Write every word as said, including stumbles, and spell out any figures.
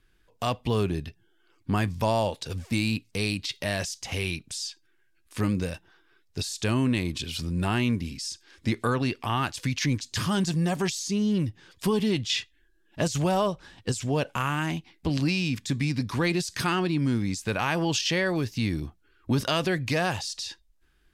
uploaded my vault of V H S tapes from the the Stone Ages, the nineties, the early aughts, featuring tons of never seen footage, as well as what I believe to be the greatest comedy movies that I will share with you with other guests.